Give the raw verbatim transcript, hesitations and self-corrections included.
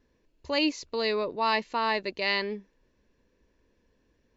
Police blew at Y five again.